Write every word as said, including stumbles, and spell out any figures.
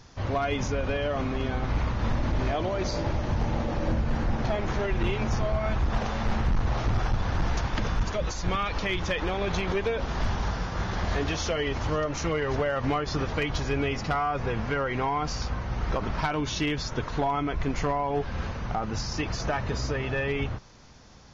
glazer there on the, uh, the alloys. Come through to the inside. It's got the smart key technology with it. And just show you through, I'm sure you're aware of most of the features in these cars. They're very nice. Got the paddle shifts, the climate control, uh, the six stacker C D.